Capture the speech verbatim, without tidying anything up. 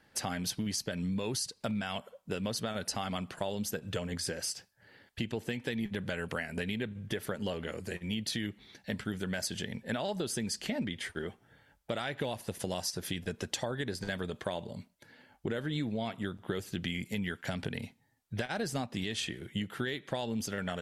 times we spend most amount, the most amount of time on problems that don't exist. People think they need a better brand. They need a different logo. They need to improve their messaging. And all of those things can be true. But I go off the philosophy that the target is never the problem. Whatever you want your growth to be in your company, that is not the issue. You create problems that are not